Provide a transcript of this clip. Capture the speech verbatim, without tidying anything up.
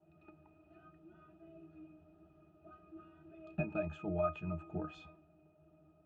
And thanks for watching, of course.